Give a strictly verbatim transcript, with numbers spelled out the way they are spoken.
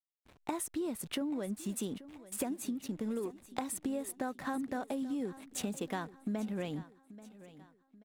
S B S 中文集锦，详情请登录 s b s dot com dot a u 前斜杠 mentoring。